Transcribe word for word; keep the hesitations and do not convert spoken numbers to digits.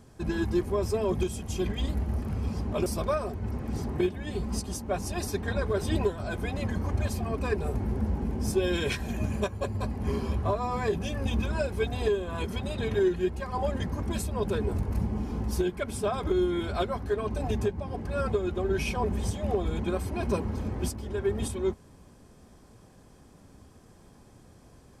Des, des voisins au-dessus de chez lui, alors ça va. Mais lui, ce qui se passait, c'est que la voisine, elle venait lui couper son antenne. C'est... ah ouais, ni une ni deux, elle venait, elle venait lui, lui, lui, carrément lui couper son antenne. C'est comme ça, euh, alors que l'antenne n'était pas en plein de, dans le champ de vision euh, de la fenêtre, puisqu'il l'avait mis sur le...